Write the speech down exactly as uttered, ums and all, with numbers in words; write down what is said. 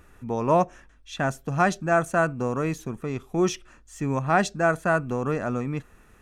بالا شصت و هشت درصد دارای سرفه خشک، سی و هشت درصد دارای علائم